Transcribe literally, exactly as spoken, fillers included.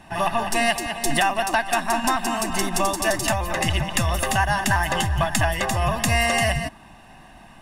बहुगे जब तक हम जीवोगे छौरी दोसरा नहीं पटाई बहुगे।